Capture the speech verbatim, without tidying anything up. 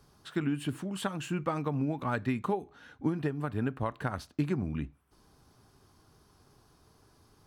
skal lytte til Fuglsang, Sydbank og Murgrej punktum d k. Uden dem var denne podcast ikke mulig.